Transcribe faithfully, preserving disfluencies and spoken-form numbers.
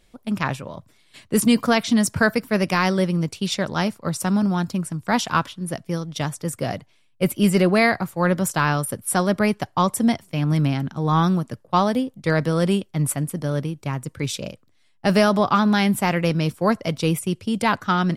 and casual. This new collection is perfect for the guy living the t-shirt life or someone wanting some fresh options that feel just as good. It's easy to wear, affordable styles that celebrate the ultimate family man, along with the quality, durability, and sensibility dads appreciate. Available online Saturday, May fourth at j c p dot com and